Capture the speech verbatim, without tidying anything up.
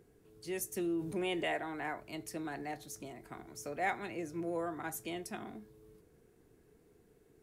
just to blend that on out into my natural skin tone. So that one is more my skin tone.